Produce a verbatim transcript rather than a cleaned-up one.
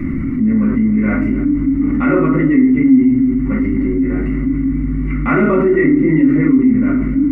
nyamadingirati ala bataje kenyi majindingirati ala bataje kenyi khairu dinirati